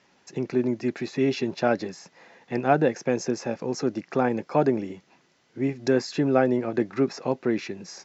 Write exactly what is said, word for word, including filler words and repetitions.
including depreciation charges and other expenses have also declined accordingly, with the streamlining of the group's operations.